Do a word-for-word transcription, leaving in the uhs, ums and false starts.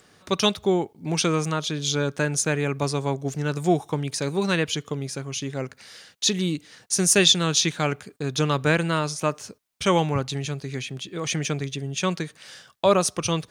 W początku muszę zaznaczyć, że ten serial bazował głównie na dwóch komiksach, dwóch najlepszych komiksach o She-Hulk, czyli Sensational She-Hulk Johna Byrna z lat przełomu lat dziewięćdziesiątych i osiemdziesiątych dziewięćdziesiątych oraz z początku